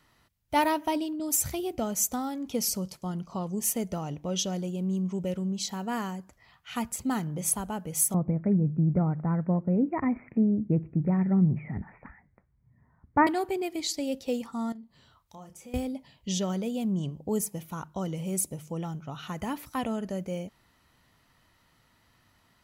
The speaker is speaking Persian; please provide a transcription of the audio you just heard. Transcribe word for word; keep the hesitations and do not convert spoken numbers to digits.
در اولین نسخه داستان که ستوان کاووس دال با ژاله میم روبرو می شود، حتماً به سبب سابقه دیدار در واقعه اصلی یکدیگر را می شناسند. بنا به نوشته کیهان، قاتل ژاله میم عضو فعال حزب فلان را هدف قرار داده